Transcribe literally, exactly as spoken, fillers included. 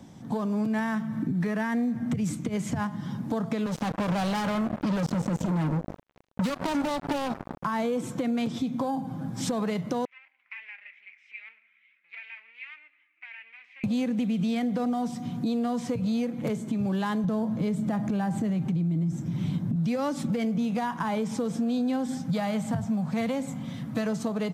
con una gran tristeza porque los acorralaron y los asesinaron. Yo convoco a este México, sobre todo a la reflexión y a la unión para no seguir dividiéndonos y no seguir estimulando esta clase de crímenes. Dios bendiga a esos niños y a esas mujeres, pero sobre